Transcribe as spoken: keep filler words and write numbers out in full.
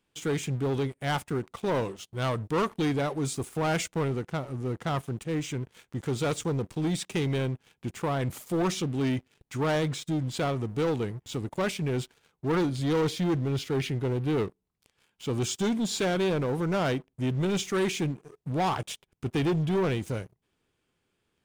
administration building after it closed. Now, at Berkeley, that was the flashpoint of the, co- of the confrontation, because that's when the police came in to try and forcibly drag students out of the building. So the question is, what is the O S U administration going to do? So the students sat in overnight. The administration watched, but they didn't do anything.